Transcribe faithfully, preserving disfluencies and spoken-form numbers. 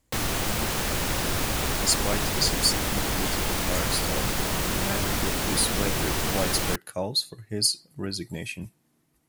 Despite his visibility to Firestone, Mann refused later widespread calls for his resignation.